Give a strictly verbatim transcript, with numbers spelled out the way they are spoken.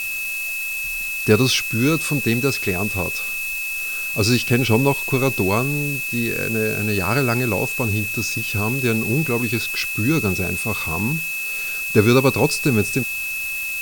der das spürt, von dem, der es gelernt hat. Also ich kenne schon noch Kuratoren, die eine, eine jahrelange Laufbahn hinter sich haben, die ein unglaubliches Gespür ganz einfach haben. Der wird aber trotzdem, wenn es dem